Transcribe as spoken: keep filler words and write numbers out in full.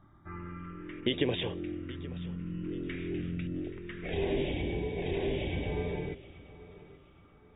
行きましょう。行きましょう。